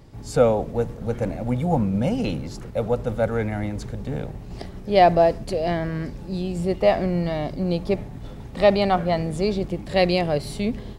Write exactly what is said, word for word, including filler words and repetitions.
So with, with an, were you amazed at what the veterinarians could do? Yeah, but um, ils étaient une, une équipe très bien organisée. J'ai été très bien reçue.